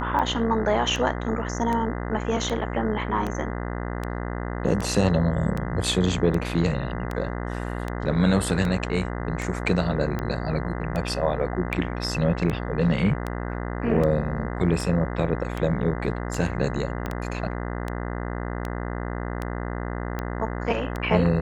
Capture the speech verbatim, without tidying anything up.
عشان ما نضيعش وقت ونروح سينما ما فيهاش الافلام اللي احنا عايزينها. لا دي سهلة، ما ما تشغليش بالك فيها يعني. ب... لما نوصل هناك ايه بنشوف كده على ال... على جوجل مابس او على جوجل السينمات اللي حوالينا ايه، مم. وكل سينما بتعرض افلام ايه وكده. سهلة دي يعني، بتتحل. اوكي حلو. آه،